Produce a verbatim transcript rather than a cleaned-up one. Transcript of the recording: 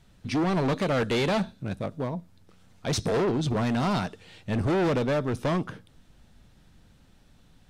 do you want to look at our data? And I thought, well, I suppose, why not? And who would have ever thunk